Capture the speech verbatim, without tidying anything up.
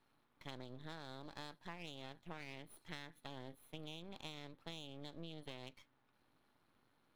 Coming home, a party of tourists passed us, singing and playing music.